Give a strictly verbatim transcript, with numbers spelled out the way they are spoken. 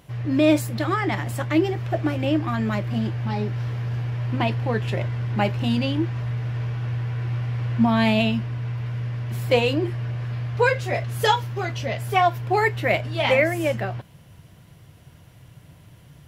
Miss Donna. So I'm going to put my name on my paint, my my portrait, my painting, my thing. Portrait, self-portrait. Self-portrait. Yes. There you go.